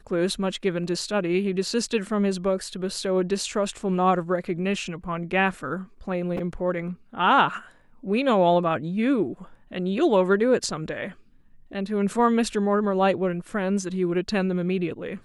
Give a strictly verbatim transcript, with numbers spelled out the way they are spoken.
recluse, much given to study, he desisted from his books to bestow a distrustful nod of recognition upon Gaffer, plainly importing, "Ah, we know all about you, and you'll overdo it some day," and to inform Mister Mortimer Lightwood and friends that he would attend them immediately.